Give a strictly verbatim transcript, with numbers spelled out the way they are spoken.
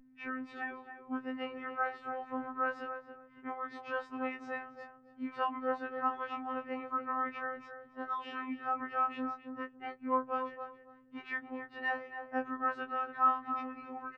Sharons two, with an eight-year price roll from Progressive. It works just the way it sounds. You tell Progressive how much you want to pay for car insurance, and they'll show you coverage options that fit your budget. Get your quote today at progressive dot com to join the over